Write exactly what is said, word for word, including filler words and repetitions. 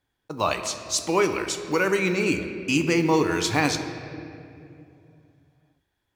Headlights, spoilers, whatever you need, eBay Motors has it.